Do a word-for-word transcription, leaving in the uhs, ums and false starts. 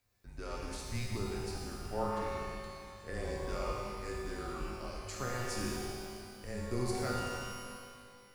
and uh, their speed limits and their parking and, uh, and their uh, transit and those kinds of